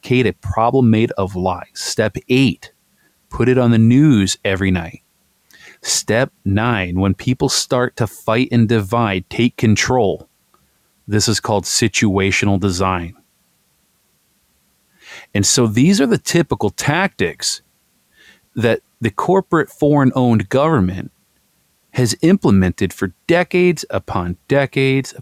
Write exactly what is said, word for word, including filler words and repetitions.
Kate, a problem made of lies. Step eight, put it on the news every night. Step nine, when people start to fight and divide, take control. This is called situational design. And so these are the typical tactics that the corporate foreign-owned government has implemented for decades upon decades